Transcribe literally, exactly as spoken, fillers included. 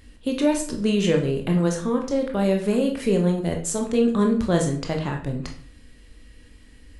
He dressed leisurely and was haunted by a vague feeling that something unpleasant had happened.